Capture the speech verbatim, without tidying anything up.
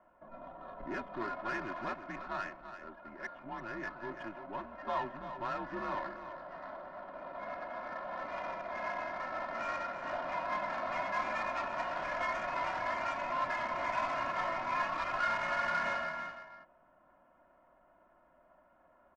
The escort plane is left behind as the X one A approaches one thousand miles an hour.